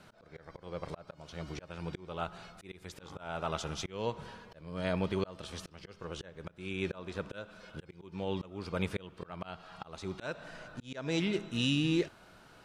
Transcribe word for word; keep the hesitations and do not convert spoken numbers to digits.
perquè recordo haver parlat amb el senyor Pujadas a motiu de la Fira i Festes de, de l'Ascensió, també a motiu d'altres festes majors, però vaja, aquest matí del dissabte ens ha vingut molt de gust venir a fer el programa a la ciutat i amb ell i